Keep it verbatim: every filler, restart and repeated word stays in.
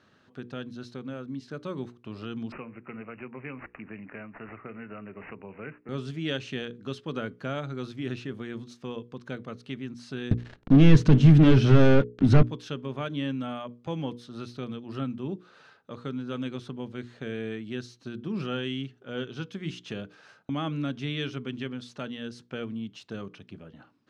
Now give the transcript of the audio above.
pytań ze strony administratorów, którzy muszą wykonywać obowiązki wynikające z ochrony danych osobowych. Rozwija się gospodarka, rozwija się województwo podkarpackie, więc nie jest to dziwne, że zapotrzebowanie na pomoc ze strony Urzędu Ochrony Danych Osobowych jest duże i rzeczywiście mam nadzieję, że będziemy w stanie spełnić te oczekiwania.